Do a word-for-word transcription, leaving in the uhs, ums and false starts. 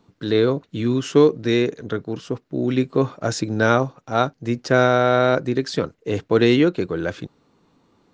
empleo y uso de recursos públicos asignados a dicha dirección. Es por ello que con la finalidad